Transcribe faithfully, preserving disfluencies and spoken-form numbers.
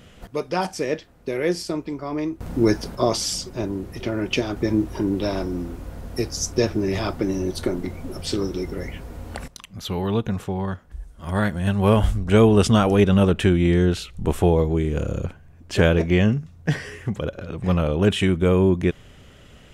But that said, there is something coming with us and Eternal Champion, and um, it's definitely happening. It's going to be absolutely great. That's what we're looking for. All right, man. Well, Joe, let's not wait another two years before we uh, chat again. But I'm going to let you go get